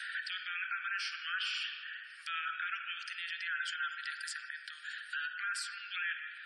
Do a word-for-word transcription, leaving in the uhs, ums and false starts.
তো আমাদের সমাস বা আরও বহু দিনে যদি আলোচনা আপনি দেখতেছেন, কিন্তু ক্লাসরুম বলেন